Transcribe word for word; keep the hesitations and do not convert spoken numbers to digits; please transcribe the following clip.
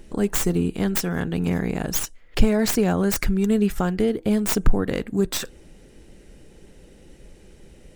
Lake City and surrounding areas. K R C L is community funded and supported, which